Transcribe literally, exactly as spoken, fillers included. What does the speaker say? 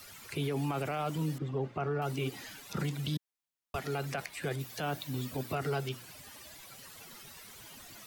que eu m'agradam, vos vou parlar de rugby, parlar d'actualitat, vos vou parlar de